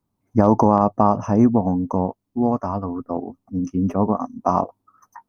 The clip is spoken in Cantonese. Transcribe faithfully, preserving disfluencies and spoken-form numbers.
有個亞伯喺旺角窩打老道唔見左個銀包